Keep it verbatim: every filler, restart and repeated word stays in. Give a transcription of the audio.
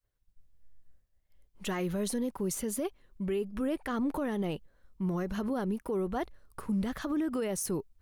ড্ৰাইভাৰজনে কৈছে যে ব্ৰেকবোৰে কাম কৰা নাই। মই ভাবোঁ আমি ক'ৰবাত খুন্দা খাবলৈ গৈ আছোঁ।